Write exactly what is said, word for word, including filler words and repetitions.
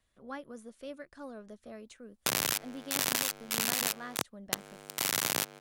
White was the favorite color of the fairy Truth, and began to hope that he might at last win back her.